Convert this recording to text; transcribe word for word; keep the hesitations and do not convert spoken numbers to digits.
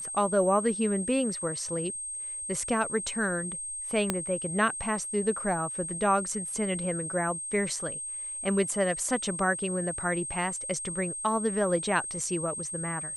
Although all the human beings were asleep, the scout returned, saying that they could not pass through the crowd, for the dogs had scented him and growled fiercely, and would set up such a barking when the party passed as to bring all the village out to see what was the matter.